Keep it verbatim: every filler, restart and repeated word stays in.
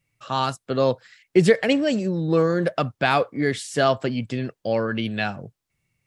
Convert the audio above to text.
hospital. Is there anything that you learned about yourself that you didn't already know?